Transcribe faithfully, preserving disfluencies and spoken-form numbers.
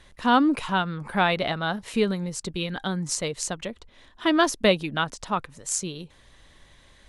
"Come, come," cried Emma, feeling this to be an unsafe subject. "I must beg you not to talk of the sea."